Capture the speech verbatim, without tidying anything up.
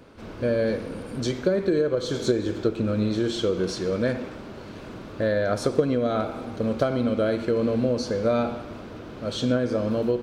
えー、実会といえば出エジプト記のにじゅっ章ですよね。えー、あそこにはこの民の代表のモーセがシナイ山を登っ